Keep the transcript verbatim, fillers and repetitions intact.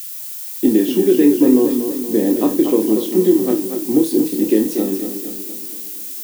In der Schule denkt man noch, wer ein abgeschlossenes Studium hat, muss intelligent sein.